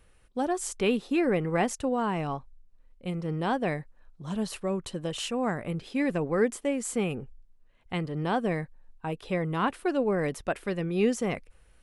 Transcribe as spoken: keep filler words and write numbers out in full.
"Let us stay here and rest a while." And another, "Let us row to the shore and hear the words they sing." And another, "I care not for the words, but for the music."